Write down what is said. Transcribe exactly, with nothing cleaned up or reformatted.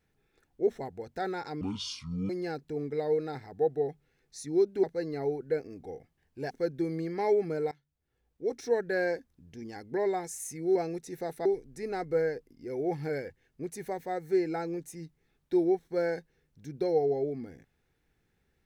Woƒo abɔta na ame siwo nya tonglawo na habɔbɔ siwo do ƒe nyawo ɖe ŋgɔ. Le ƒedomi mawo me la, wotrɔ ɖe dunyagblɔla siwo ŋutifafa dina be yewohe ŋutifafa vɛ la ŋuti to woƒe dudɔwɔwɔwo me.